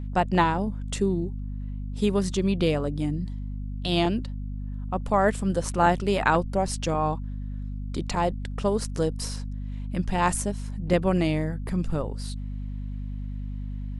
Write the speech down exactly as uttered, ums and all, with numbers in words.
But now, too, he was Jimmie Dale again, and, apart from the slightly outthrust jaw, the tight closed lips, impassive, debonair, composed.